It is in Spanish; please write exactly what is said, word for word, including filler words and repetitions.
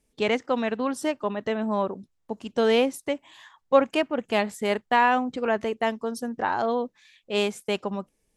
¿Quieres comer dulce? Cómete mejor un poquito de este. ¿Por qué? Porque al ser tan, un chocolate tan concentrado, este, como